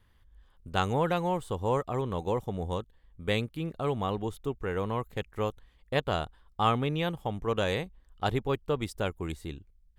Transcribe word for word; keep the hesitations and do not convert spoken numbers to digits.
ডাঙৰ ডাঙৰ চহৰ আৰু নগৰসমূহত বেংকিং আৰু মালবস্তু প্ৰেৰণৰ ক্ষেত্ৰত এটা আৰ্মেনিয়ান সম্প্ৰদায়ে আধিপত্য বিস্তাৰ কৰিছিল।